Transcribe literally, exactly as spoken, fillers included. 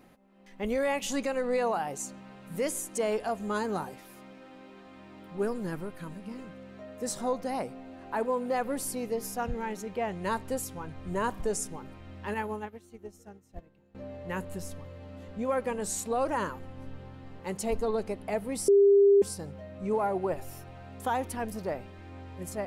And you're actually going to realize this day of my life will never come again. This whole day. I will never see this sunrise again. Not this one, not this one. And I will never see this sunset again. Not this one. You are going to slow down and take a look at every person you are with five times a day and say,